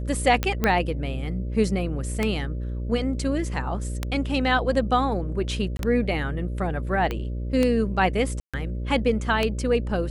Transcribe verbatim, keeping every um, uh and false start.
The second ragged man, whose name was Sam, went into his house and came out with a bone which he threw down in front of Ruddy, who, by this time, had been tied to a post